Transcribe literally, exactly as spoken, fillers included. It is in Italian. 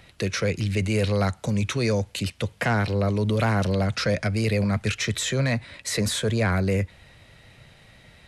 cioè il vederla con i tuoi occhi, il toccarla, l'odorarla, cioè avere una percezione sensoriale